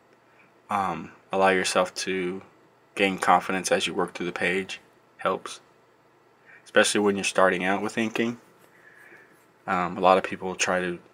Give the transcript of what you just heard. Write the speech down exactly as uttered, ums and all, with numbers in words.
Um, allow yourself to gain confidence as you work through the page. Helps, especially when you're starting out with inking. Um, a lot of people try to